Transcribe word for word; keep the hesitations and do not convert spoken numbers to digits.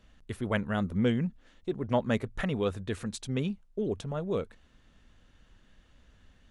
If we went round the moon, it would not make a pennyworth of difference to me or to my work.